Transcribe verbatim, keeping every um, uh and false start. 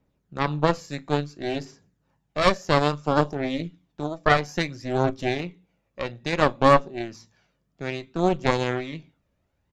Number sequence is S seven four three two five six zero J and date of birth is twenty-second January